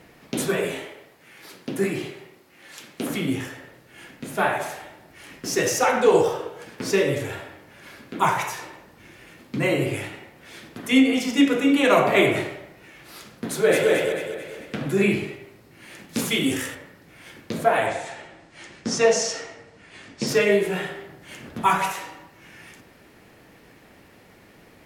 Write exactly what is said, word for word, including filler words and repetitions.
twee, drie, vier, vijf, zes. Zak door. zeven, acht, negen, tien. Ietsjes dieper, tien keer nog. één, twee, drie, vier, vijf, zes, zeven, acht,